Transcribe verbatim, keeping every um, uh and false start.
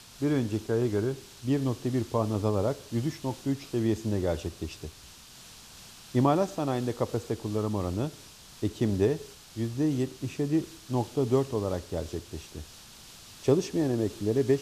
bir önceki aya göre bir nokta bir puan azalarak yüz üç nokta üç seviyesinde gerçekleşti. İmalat sanayinde kapasite kullanım oranı Ekim'de yüzde yetmiş yedi nokta dört olarak gerçekleşti. Çalışmayan emeklilere beş